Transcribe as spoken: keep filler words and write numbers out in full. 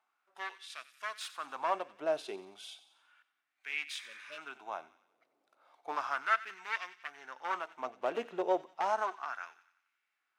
Po sa Thoughts from the Mount of Blessings, page one hundred one. Kung hanapin mo ang Panginoon at magbalik loob araw-araw,